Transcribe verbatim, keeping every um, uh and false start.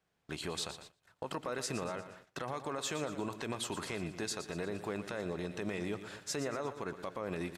religiosa. Otro padre sinodal trajo a colación algunos temas urgentes a tener en cuenta en Oriente Medio, señalados por el Papa Benedicto